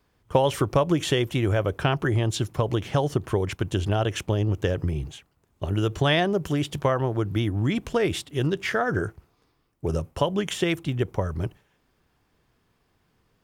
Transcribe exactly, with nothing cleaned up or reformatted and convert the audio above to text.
calls for public safety to have a comprehensive public health approach, but does not explain what that means. Under the plan, the police department would be replaced in the charter with a public safety department